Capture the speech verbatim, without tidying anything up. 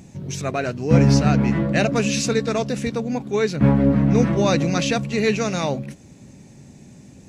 os trabalhadores, sabe? Era pra Justiça Eleitoral ter feito alguma coisa. Não pode, uma chefe de regional